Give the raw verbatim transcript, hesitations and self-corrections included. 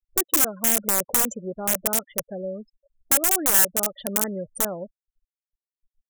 But you are hardly acquainted with our Berkshire fellows, or only our Berkshire man yourself.